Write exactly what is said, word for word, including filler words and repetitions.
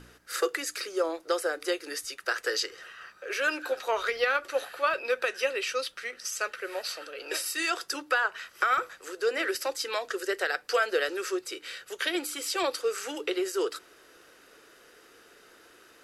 Focus client dans un diagnostic partagé. Je ne comprends rien. Pourquoi ne pas dire les choses plus simplement, Sandrine? Surtout pas. un. Vous donnez le sentiment que vous êtes à la pointe de la nouveauté. Vous créez une scission entre vous et les autres.